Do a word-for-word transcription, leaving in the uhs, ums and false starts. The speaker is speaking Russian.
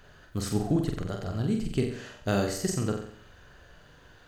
на слуху, типа, дата-аналитики, естественно,